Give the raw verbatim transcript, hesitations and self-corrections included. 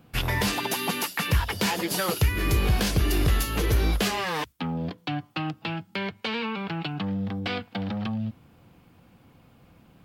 And you know it.